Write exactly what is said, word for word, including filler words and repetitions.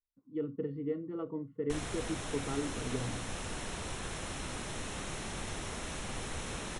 i el president de la Conferència Episcopal Italiana.